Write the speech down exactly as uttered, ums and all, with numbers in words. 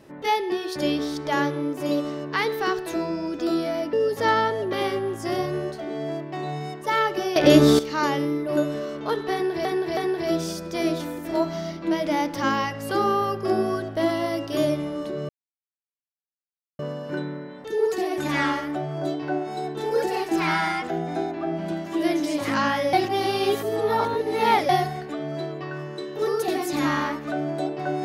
Wenn ich dich dann seh, einfach zu dir zusammen sind, sage ich Hallo und bin rin, rin richtig froh, weil der Tag so gut beginnt. Guten Tag, guten Tag, wünsche ich allen Nächsten und Glück.